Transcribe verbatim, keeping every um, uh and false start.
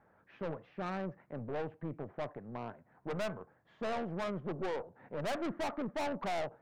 so it shines and blows people's fucking mind. Remember, sales runs the world. And every fucking phone call